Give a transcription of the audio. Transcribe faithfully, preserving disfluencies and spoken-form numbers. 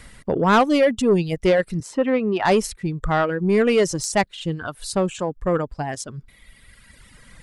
But while they are doing it, they are considering the ice cream parlor merely as a section of social protoplasm.